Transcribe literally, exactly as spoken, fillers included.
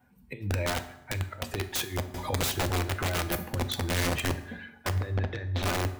in there, and got it to obviously all the ground endpoints on the engine, and then the Denso